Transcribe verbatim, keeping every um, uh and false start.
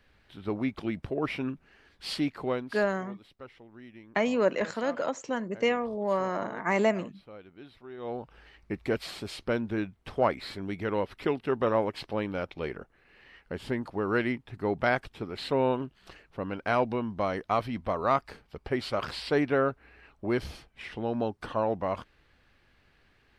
the weekly portion sequence, you know, the special reading. أيوة الإخراج أصلا بتاعه عالمي. Outside of Israel, it gets suspended twice, and we get off kilter, but I'll explain that later. I think we're ready to go back to the song from an album by Avi Barak, the Pesach Seder, with Shlomo Carlebach.